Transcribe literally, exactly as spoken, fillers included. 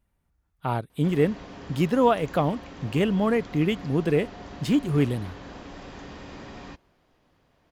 ᱟᱨ ᱤᱧᱨᱮᱱ ᱜᱤᱫᱽᱨᱟᱹᱣᱟᱜ ᱮᱠᱟᱣᱩᱱᱴ ᱜᱮᱞ ᱢᱚᱬᱮ ᱴᱤᱲᱤᱡ ᱢᱩᱫᱨᱮ ᱡᱷᱤᱡ ᱦᱩᱭ ᱞᱮᱱᱟ ᱾